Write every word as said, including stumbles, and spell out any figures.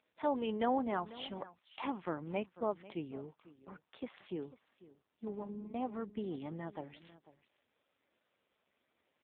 Tell me no one else shall ever make love to you or kiss you. You will never be another's.